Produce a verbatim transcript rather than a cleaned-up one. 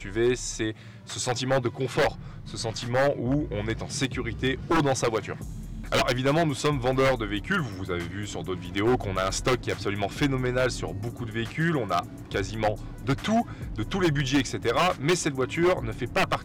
S U V, c'est ce sentiment de confort, ce sentiment où on est en sécurité haut dans sa voiture. Alors évidemment, nous sommes vendeurs de véhicules, vous, vous avez vu sur d'autres vidéos qu'on a un stock qui est absolument phénoménal sur beaucoup de véhicules, on a quasiment de tout, de tous les budgets, et cetera. Mais cette voiture ne fait pas partie